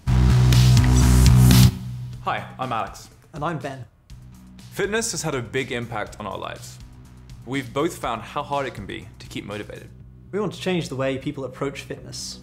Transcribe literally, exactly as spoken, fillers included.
Hi, I'm Alex. And I'm Ben. Fitness has had a big impact on our lives. We've both found how hard it can be to keep motivated. We want to change the way people approach fitness.